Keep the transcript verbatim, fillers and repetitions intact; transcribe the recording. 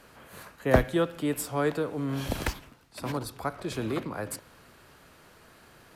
reagiert, geht es heute um, ich sag mal, das praktische Leben als